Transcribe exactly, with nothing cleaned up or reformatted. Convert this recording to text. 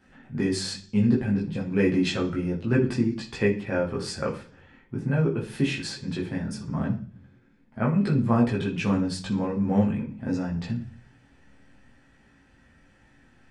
This independent young lady shall be at liberty to take care of herself, with no officious interference of mine. I will not invite her to join us tomorrow morning, as I intend.